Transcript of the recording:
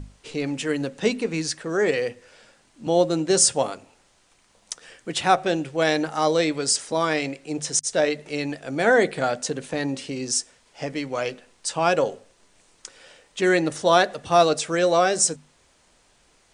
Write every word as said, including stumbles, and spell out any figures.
him during the peak of his career more than this one, which happened when Ali was flying interstate in America to defend his heavyweight title. During the flight, the pilots realized that